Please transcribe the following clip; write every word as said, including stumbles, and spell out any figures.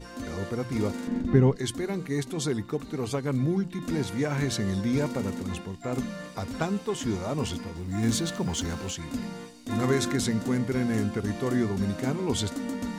operativa, pero esperan que estos helicópteros hagan múltiples viajes en el día para transportar a tantos ciudadanos estadounidenses como sea posible. Una vez que se encuentren en territorio dominicano, los